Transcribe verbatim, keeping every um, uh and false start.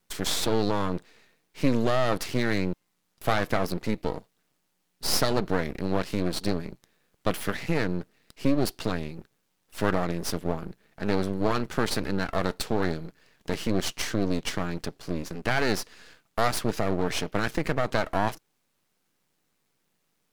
for so long. He loved hearing five thousand people celebrate in what he was doing. But for him, he was playing for an audience of one. And there was one person in that auditorium that he was truly trying to please. And that is us with our worship. And I think about that often.